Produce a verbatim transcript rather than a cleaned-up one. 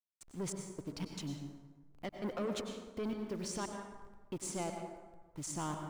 listened with attention. And when Ojo finished the recital, it said, the sigh.